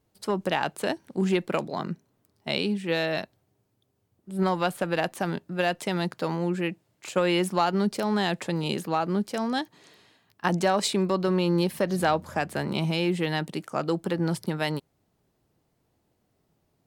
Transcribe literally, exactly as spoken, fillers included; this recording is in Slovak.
práce už je problém. Hej, že znova sa vracame, vraciame k tomu, že čo je zvládnutelné a čo nie je zvládnutelné. A ďalším bodom je nefér zaobchádzanie, hej, že napríklad uprednostňovanie